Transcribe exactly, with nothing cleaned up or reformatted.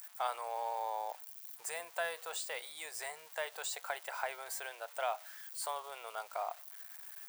あのー、全体として イーユー 全体として借りて配分するんだったらその分のなんか